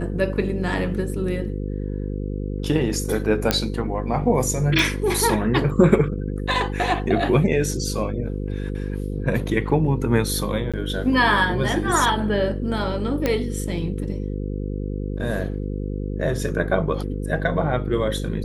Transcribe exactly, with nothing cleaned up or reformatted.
da culinária brasileira. Que isso? Deve estar achando que eu moro na roça, né? O sonho. Eu conheço o sonho. Aqui é comum também o sonho, eu já comi Não, não algumas é vezes. nada. Não, eu não vejo sempre. É, é, sempre acaba, acaba rápido, eu acho também.